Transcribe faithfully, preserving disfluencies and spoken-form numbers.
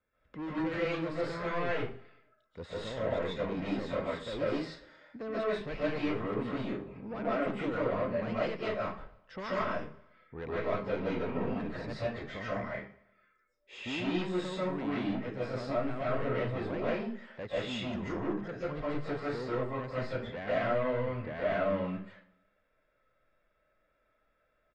Blue veins the sky. The stars don't need so much space. There is plenty of room for you. Why don't you go on and light it up? Try. Reluctantly the moon consented to try. She was so green because the sun found her in his way, that she drooped at the points of her silver crescent down, down,